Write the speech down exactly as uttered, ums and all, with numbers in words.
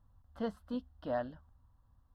testikel